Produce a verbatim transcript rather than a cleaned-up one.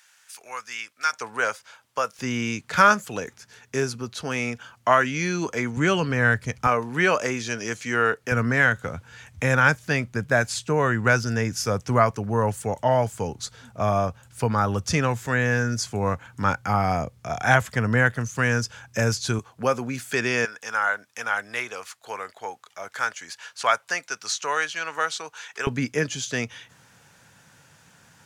or the, not the rift, but the conflict is between, are you a real American, a real Asian if you're in America? And I think that that story resonates uh, throughout the world for all folks, uh, for my Latino friends, for my uh, uh, African American friends, as to whether we fit in in our in our native quote unquote uh, countries. So I think that the story is universal. It'll be interesting.